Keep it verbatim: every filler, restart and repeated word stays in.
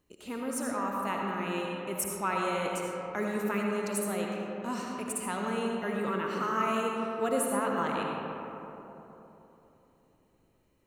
Cameras are off that night, it's quiet. Are you finally just like, ugh, exhaling? Are you on a high? What is that like?